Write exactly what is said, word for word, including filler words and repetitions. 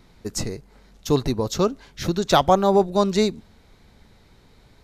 হয়েছে চলতি বছর শুধু চাঁপানবাবগঞ্জেই